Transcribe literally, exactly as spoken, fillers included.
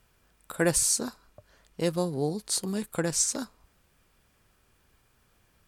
Klesse. Eva Wolt som er Klesse.